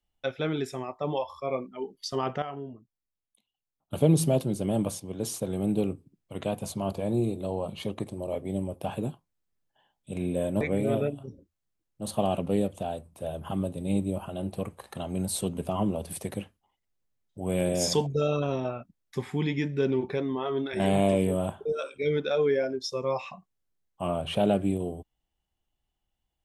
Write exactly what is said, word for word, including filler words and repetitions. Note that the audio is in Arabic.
الافلام اللي سمعتها مؤخرا او سمعتها عموما. انا فيلم سمعته من زمان بس لسه اليومين دول رجعت اسمعه تاني، اللي هو شركة المرعبين المتحدة ايه النسخة الجمدان ده؟ النسخة العربية بتاعت محمد هنيدي وحنان ترك، كانوا عاملين الصوت بتاعهم لو تفتكر. و الصوت ده طفولي جدا، وكان معاه من ايام الطفوله. ايوه. جامد قوي يعني بصراحه. اه شلبي